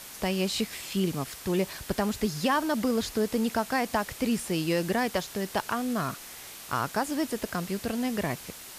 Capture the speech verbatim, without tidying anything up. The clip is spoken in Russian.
настоящих фильмов, то ли потому что явно было, что это не какая-то актриса ее играет, а что это она. А оказывается, это компьютерный график.